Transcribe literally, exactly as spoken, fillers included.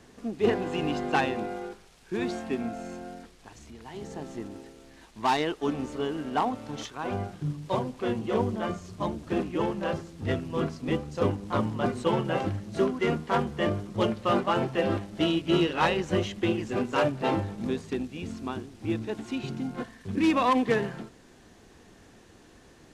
Werden sie nicht sein. Höchstens, dass sie leiser sind, weil unsere lauter schreien. Onkel Jonas, Onkel Jonas, nimm uns mit zum Amazonas, zu den Tanten und Verwandten, die die Reisespesen sandten. Müssen diesmal wir verzichten, lieber Onkel,